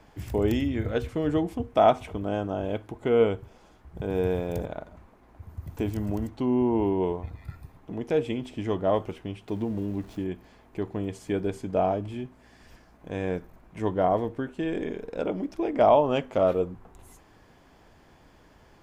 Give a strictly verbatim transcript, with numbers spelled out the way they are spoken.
Foi, acho que foi um jogo fantástico, né? Na época é, teve muito, muita gente que jogava, praticamente todo mundo que, que eu conhecia dessa idade é, jogava porque era muito legal, né, cara?